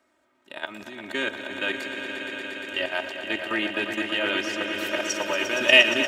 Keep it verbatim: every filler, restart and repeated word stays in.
Yeah, I'm doing good. Like, yeah, the green, the video is so fast away, but and